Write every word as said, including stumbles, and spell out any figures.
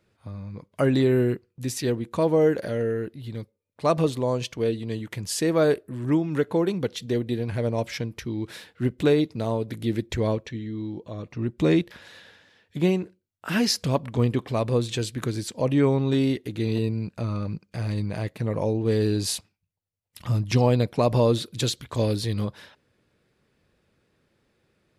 Um, earlier this year, we covered our, you know, Clubhouse launched where, you know, you can save a room recording, but they didn't have an option to replay it. Now they give it to out to you uh, to replay it. Again, I stopped going to Clubhouse just because it's audio only. Again, um, and I cannot always uh, join a Clubhouse just because, you know,